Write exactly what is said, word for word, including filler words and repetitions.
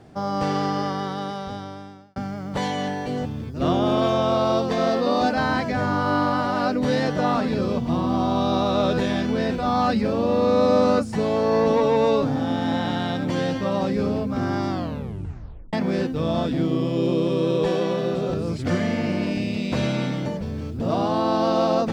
Love the Lord our God with all your heart and with all your soul and with all your mind and with all your strength. Love